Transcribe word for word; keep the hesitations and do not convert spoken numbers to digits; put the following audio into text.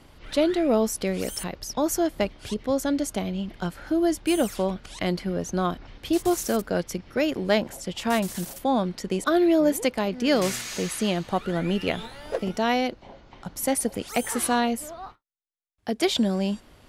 Gender role stereotypes also affect people's understanding of who is beautiful and who is not. People still go to great lengths to try and conform to these unrealistic ideals they see in popular media. They diet, obsessively exercise. Additionally,